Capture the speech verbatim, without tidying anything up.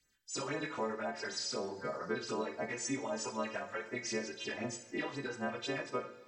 So many of the quarterbacks are so garbage. So like, I can see why someone like Alfred thinks he has a chance. He obviously doesn't have a chance, but